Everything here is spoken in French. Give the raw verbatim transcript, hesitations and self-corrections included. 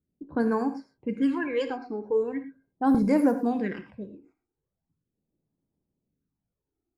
prenante peut évoluer dans son rôle lors du développement de la crise.